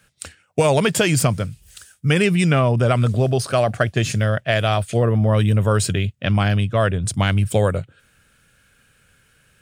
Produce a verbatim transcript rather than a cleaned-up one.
Well, let me tell you something. Many of you know that I'm the Global Scholar Practitioner at uh, Florida Memorial University in Miami Gardens, Miami, Florida.